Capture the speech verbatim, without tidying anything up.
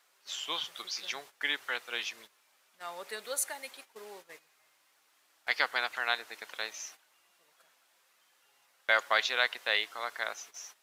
Susto, se tinha um creeper atrás de mim. Não, eu tenho duas carnes aqui cruas, velho. Aqui, ó, põe na fornalha aqui atrás. É, pode tirar que tá aí e colocar essas.